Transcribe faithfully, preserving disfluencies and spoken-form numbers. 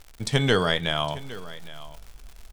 Tinder right now. Tinder right now.